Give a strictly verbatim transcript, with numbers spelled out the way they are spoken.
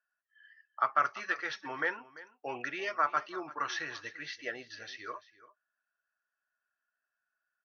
A partir d'aquest moment, Hongria va patir un procés de cristianització.